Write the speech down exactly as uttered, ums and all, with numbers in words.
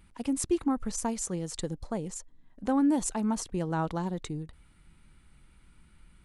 I can speak more precisely as to the place, though in this I must be allowed latitude.